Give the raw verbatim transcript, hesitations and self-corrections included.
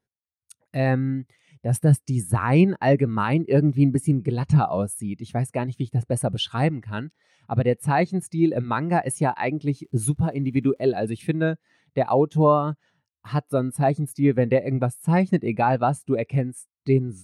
ähm, dass das Design allgemein irgendwie ein bisschen glatter aussieht. Ich weiß gar nicht, wie ich das besser beschreiben kann, aber der Zeichenstil im Manga ist ja eigentlich super individuell. Also ich finde, der Autor hat so einen Zeichenstil, wenn der irgendwas zeichnet, egal was, du erkennst den